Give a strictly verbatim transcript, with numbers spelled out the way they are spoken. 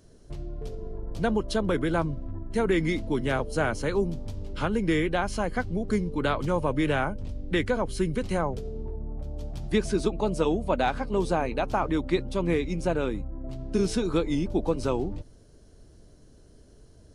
Năm một trăm bảy mươi lăm, theo đề nghị của nhà học giả Sái Ung, Hán Linh Đế đã sai khắc ngũ kinh của đạo Nho vào bia đá để các học sinh viết theo. Việc sử dụng con dấu và đá khắc lâu dài đã tạo điều kiện cho nghề in ra đời, từ sự gợi ý của con dấu.